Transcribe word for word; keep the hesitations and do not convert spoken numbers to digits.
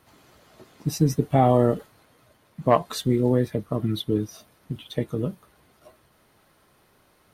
This is the power box we always had problems with. Would you take a look?